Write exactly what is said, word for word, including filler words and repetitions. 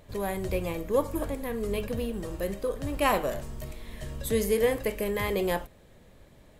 Persekutuan dengan dua puluh enam negeri membentuk negara. Switzerland terkenal dengan